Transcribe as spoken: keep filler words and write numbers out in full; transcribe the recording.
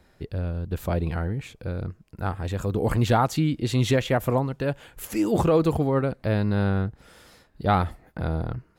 uh, de Fighting Irish. Uh, nou, hij zegt ook, de organisatie is in zes jaar veranderd. Hè? Veel groter geworden. En uh, ja, uh,